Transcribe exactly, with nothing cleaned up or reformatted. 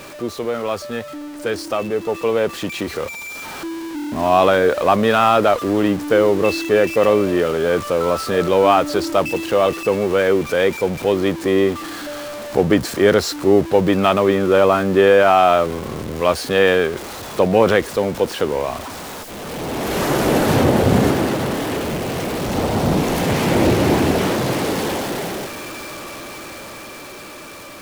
způsobem vlastně v té stavbě poprvé přičichlo. No ale laminát a uhlík, to je obrovský jako rozdíl, že to vlastně dlouhá cesta, potřeboval k tomu V U T, kompozity, pobyt v Irsku, pobyt na Novém Zélandě a vlastně to moře k tomu potřeboval.